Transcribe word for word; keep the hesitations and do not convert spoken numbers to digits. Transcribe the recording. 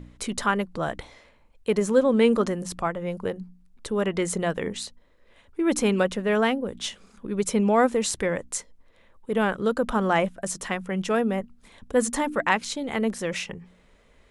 Teutonic blood. It is little mingled in this part of England to what it is in others. We retain much of their language. We retain more of their spirit. We don't look upon life as a time for enjoyment, but as a time for action and exertion.